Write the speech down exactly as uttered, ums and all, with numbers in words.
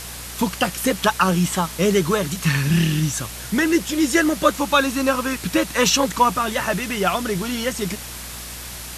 Faut que t'acceptes la harissa. Eh les gars, elle dit harissa. Même les Tunisiennes, mon pote, faut pas les énerver. Peut-être elles chantent quand elle parle ya habibi, ya omri, gouli, ya c'est...